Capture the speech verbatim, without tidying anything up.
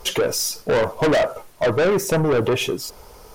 Oshkos or hulep are very similar dishes.